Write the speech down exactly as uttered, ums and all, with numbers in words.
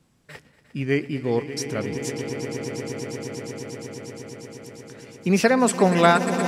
y de Igor Stravinsky. Iniciaremos con la